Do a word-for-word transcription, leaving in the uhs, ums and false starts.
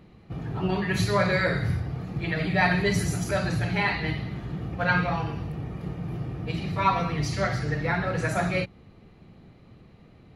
I'm going to destroy the earth. You know, you got to miss some stuff that's been happening, but I'm going, if you follow the instructions, if y'all notice, that's why I gave